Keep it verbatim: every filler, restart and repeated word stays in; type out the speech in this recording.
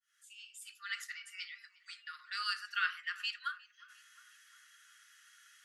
Sí, sí, fue una experiencia que yo dije, uy, no. Luego de eso trabajé en la firma